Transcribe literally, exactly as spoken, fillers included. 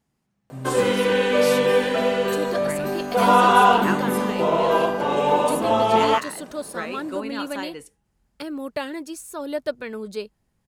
सुठो सामान बि मिली वञे ऐं मोटाइण जी सहूलियत पिणु हुजे।